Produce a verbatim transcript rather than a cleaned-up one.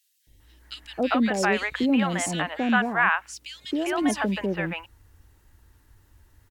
Opened by Rick Spielman and his son Raph, Spielman has been serving